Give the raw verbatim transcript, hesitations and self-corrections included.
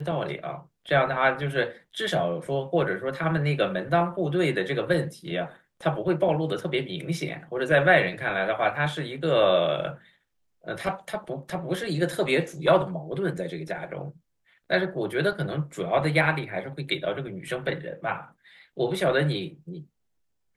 道理啊，这样他就是至少说，或者说他们那个门当户对的这个问题啊，他不会暴露的特别明显，或者在外人看来的话，它是一个，呃，他他不他不是一个特别主要的矛盾在这个家中。但是我觉得可能主要的压力还是会给到这个女生本人吧。我不晓得你你